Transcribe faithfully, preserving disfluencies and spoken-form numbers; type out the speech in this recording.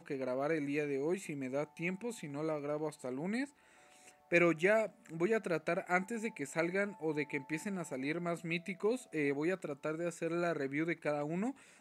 que grabar el día de hoy, si me da tiempo, si no la grabo hasta el lunes. Pero ya voy a tratar, antes de que salgan o de que empiecen a salir más míticos, eh, voy a tratar de hacer la review de cada uno.